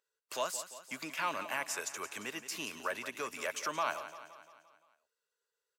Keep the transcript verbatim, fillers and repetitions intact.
Plus, you can count on access to a committed team ready to go the extra mile